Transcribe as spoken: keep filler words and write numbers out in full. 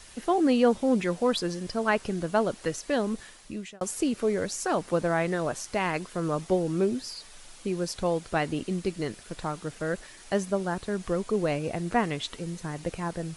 If only you'll hold your horses until I can develop this film, you shall see for yourself whether I know a stag from a bull moose," he was told by the indignant photographer, as the latter broke away and vanished inside the cabin.